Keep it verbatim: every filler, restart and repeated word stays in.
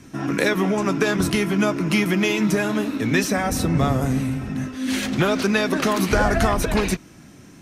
When every one of them is giving up and giving in, tell me, in this house of mine, nothing ever comes without a consequence.